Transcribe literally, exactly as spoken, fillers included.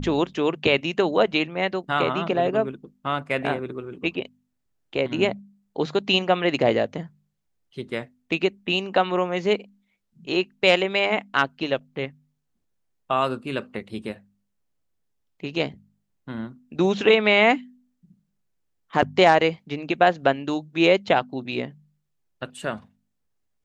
चोर चोर, कैदी तो हुआ, जेल में है तो हाँ कैदी हाँ बिल्कुल कहलाएगा। बिल्कुल, हाँ कैदी हाँ, है, बिल्कुल बिल्कुल। ठीक है, कैदी है। हम्म। उसको तीन कमरे दिखाए जाते हैं। ठीक है। ठीक है, तीन कमरों में से एक पहले में है आग की लपटें। आग की लपटें, ठीक है। ठीक है, हम्म। दूसरे में है हत्यारे जिनके पास बंदूक भी है चाकू भी है। अच्छा।